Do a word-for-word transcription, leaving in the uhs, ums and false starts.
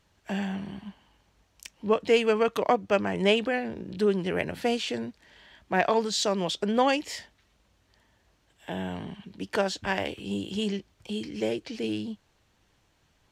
um, what they were worked up by my neighbor doing the renovation. My oldest son was annoyed um, because I he he he lately